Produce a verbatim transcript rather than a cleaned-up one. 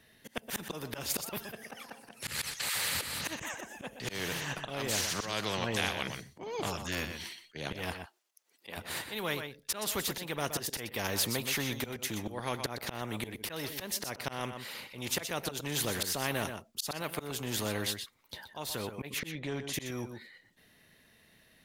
Blow the dust off. Dude, oh, I'm yeah. struggling oh, with yeah. that one. Oh, dude. Yeah. yeah. Yeah. Anyway, tell us what you think about this take, guys. Make sure you go to warhog dot com, you go to kelly fence dot com, and you check out those newsletters. Sign up. Sign up for those newsletters. Also, make sure you go to